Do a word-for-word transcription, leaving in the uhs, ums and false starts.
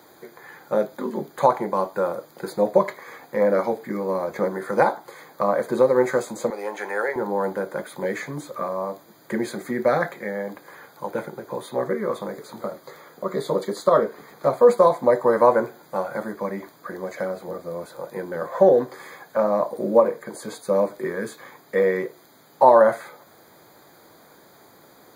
uh, talking about uh, this notebook, and I hope you'll uh, join me for that. Uh, if there's other interest in some of the engineering or more in-depth explanations, uh, give me some feedback, and I'll definitely post some more videos when I get some time. Okay, so let's get started. Uh, first off, microwave oven. Uh, everybody pretty much has one of those uh, in their home. Uh, what it consists of is a R F